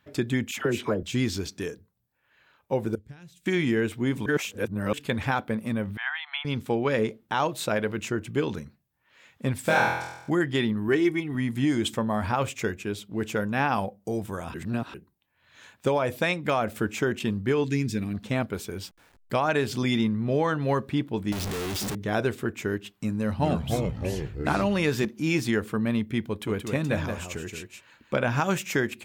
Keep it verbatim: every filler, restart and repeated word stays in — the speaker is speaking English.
to do church like Jesus did. Over the past few years, we've learned that church can happen in a very meaningful way outside of a church building. In fact, we're getting raving reviews from our house churches, which are now over a hundred. Though I thank God for church in buildings and on campuses, God is leading more and more people these days to gather for church in their homes. Not only is it easier for many people to attend a house church, but a house church